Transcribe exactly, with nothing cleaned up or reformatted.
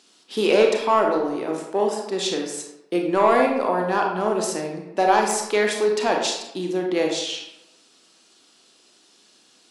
He ate heartily of both dishes, ignoring or not noticing that I scarcely touched either dish.